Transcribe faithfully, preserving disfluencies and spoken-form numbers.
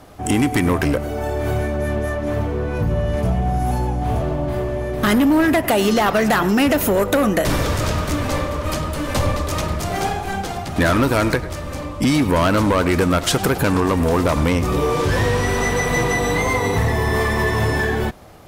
ഇനി പിന്നോട്ടില്ല. അനുമോളുടെ കയ്യിൽ അവളുടെ അമ്മയുടെ ഫോട്ടോ ഉണ്ട്. ഞാനൊന്ന് കാണട്ടെ ഈ വാനമ്പാടിയുടെ നക്ഷത്ര കണ്ണുള്ള മോളുടെ അമ്മയെ.